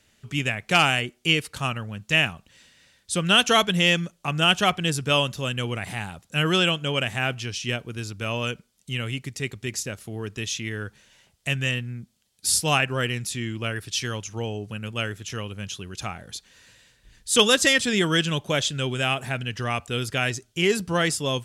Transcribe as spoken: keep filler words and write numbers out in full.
be that guy if Connor went down. So I'm not dropping him. I'm not dropping Isabella until I know what I have. And I really don't know what I have just yet with Isabella. You know, he could take a big step forward this year and then slide right into Larry Fitzgerald's role when Larry Fitzgerald eventually retires. So let's answer the original question, though, without having to drop those guys. Is Bryce Love